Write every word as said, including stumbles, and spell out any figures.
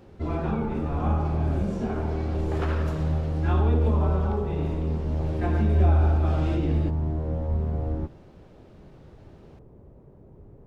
wanaume na wake kabisa, na uwepo wa wanaume katika familia.